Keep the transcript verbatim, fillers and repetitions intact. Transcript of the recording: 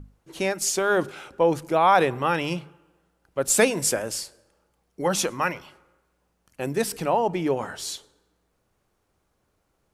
You can't serve both God and money. But Satan says, worship money, and this can all be yours.